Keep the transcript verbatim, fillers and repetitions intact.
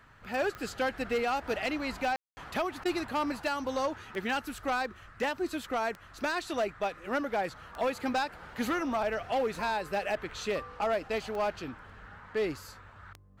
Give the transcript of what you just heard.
House to start the day off. But anyways, guys, tell what you think in the comments down below. If you're not subscribed, definitely subscribe. Smash the like button. Remember, guys, always come back because Rhythm Rider always has that epic shit. All right, thanks for watching. Peace.